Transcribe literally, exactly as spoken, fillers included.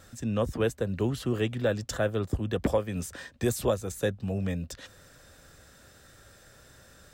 In Northwest and those who regularly travel through the province, this was a sad moment.